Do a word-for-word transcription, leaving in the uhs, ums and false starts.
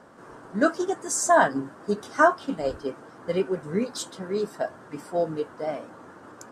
Looking at the sun, he calculated that it would reach Tarifa before midday.